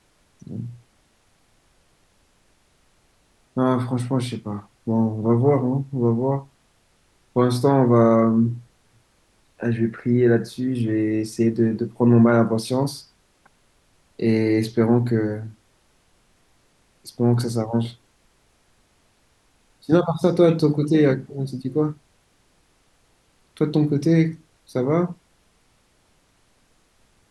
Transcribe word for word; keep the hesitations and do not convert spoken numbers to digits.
Ah, franchement, je sais pas. Bon, on va voir, hein, on va voir. Pour l'instant, on va, ah, je vais prier là-dessus. Je vais essayer de, de prendre mon mal à patience et espérons que, espérons que ça s'arrange. Sinon, par ça, toi, de ton côté, euh, on s'est dit quoi? Toi, de ton côté, ça va?